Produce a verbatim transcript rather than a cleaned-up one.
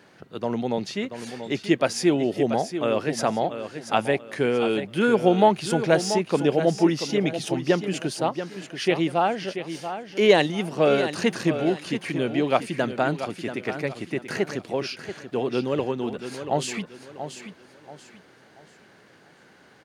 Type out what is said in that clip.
dans le monde entier et qui est passé au roman euh, récemment, avec euh, deux romans qui sont classés comme des romans policiers, mais qui sont bien plus que ça, chez Rivage, et un livre euh, très très beau qui est une biographie d'un peintre qui était quelqu'un qui était très très proche de, de Noël Renaud. Ensuite, ensuite